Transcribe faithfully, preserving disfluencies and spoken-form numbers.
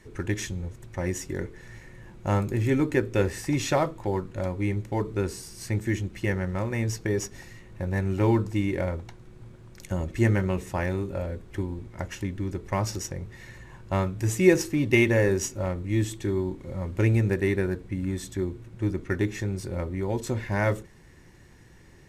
prediction of the price here. Um, if you look at the C sharp code, uh, we import the Syncfusion P M M L namespace and then load the uh, uh, P M M L file uh, to actually do the processing. Um, the C S V data is uh, used to uh, bring in the data that we use to do the predictions. Uh, we also have